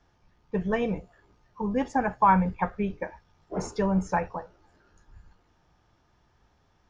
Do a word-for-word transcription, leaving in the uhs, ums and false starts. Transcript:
The Vlaeminck, who lives on a farm in Caprica, is still in cycling.